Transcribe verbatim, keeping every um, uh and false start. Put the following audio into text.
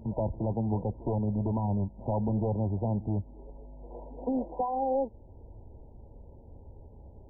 presentarsi la convocazione di domani. Ciao, buongiorno, si senti? Sì, ciao.